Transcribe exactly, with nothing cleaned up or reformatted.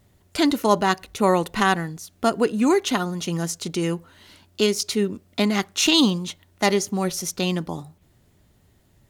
tend to fall back to our old patterns. But what you're challenging us to do is to enact change that is more sustainable.